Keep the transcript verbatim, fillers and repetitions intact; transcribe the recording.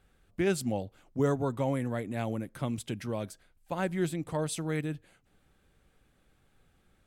abysmal where we're going right now when it comes to drugs. Five years incarcerated.